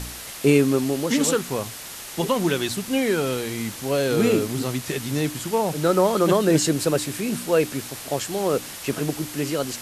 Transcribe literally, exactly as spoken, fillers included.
Et moi, moi, Une seule fois. Pourtant, vous l'avez soutenu, euh, il pourrait euh, oui. vous inviter à dîner plus souvent. Non, non, non, non, mais ça m'a suffi une fois. Et puis franchement, euh, j'ai pris beaucoup de plaisir à discuter.